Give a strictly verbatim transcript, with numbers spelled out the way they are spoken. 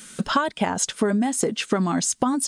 The podcast for a message from our sponsor.